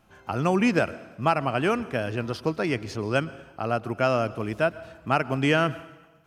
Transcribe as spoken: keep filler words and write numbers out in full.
El nou líder, Marc Magallón, que ja ens escolta, i aquí saludem a la trucada d'actualitat. Marc, bon dia.